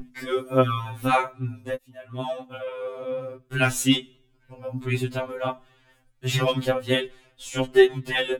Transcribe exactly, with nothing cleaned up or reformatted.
que euh, va ben, finalement euh, placer, on va employer ce terme-là, Jérôme Kerviel sur tel ou tel